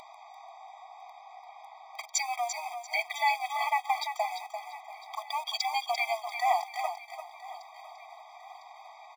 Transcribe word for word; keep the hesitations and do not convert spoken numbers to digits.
특징으로는 넥라인으로 하락한 수가 보통 기존의 거래량보다